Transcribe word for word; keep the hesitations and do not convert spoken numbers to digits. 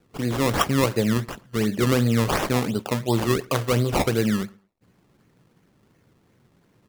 Ils ont un chimie organique dans les domaines de notion de composés organiques prédominés.